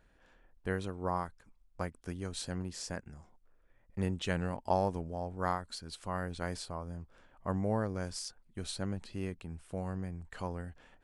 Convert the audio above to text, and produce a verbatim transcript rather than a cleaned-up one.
There's a rock like the Yosemite Sentinel, and in general all the wall rocks, as far as I saw them, are more or less Yosemite-ic in form and color,